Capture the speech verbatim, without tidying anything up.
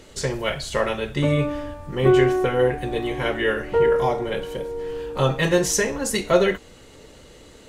Same way, start on a D, major third, and then you have your, your augmented fifth. Um, and then same as the other